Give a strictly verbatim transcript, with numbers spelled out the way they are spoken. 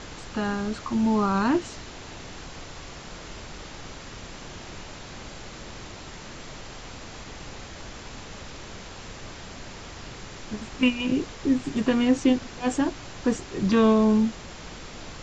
¿Estás cómo vas? Sí, es- yo también estoy en tu casa. Pues yo